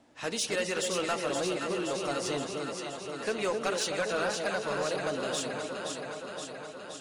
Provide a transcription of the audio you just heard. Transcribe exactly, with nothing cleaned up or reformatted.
حدیث کې راځي رسول الله فرمایي کل قرضین کم یو قرض ګټه راکړه په واره بند شي